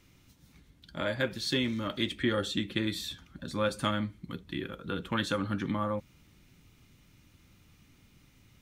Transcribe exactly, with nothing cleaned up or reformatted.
I have the same uh, H P R C case as last time with the, uh, the twenty-seven hundred model.